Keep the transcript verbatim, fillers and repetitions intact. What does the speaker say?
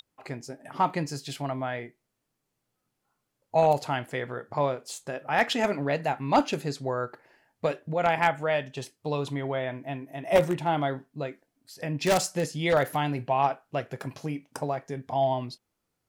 Hopkins. Hopkins is just one of my all-time favorite poets that I actually haven't read that much of his work, but what I have read just blows me away. And, and, and every time I like, and just this year, I finally bought like the complete collected poems.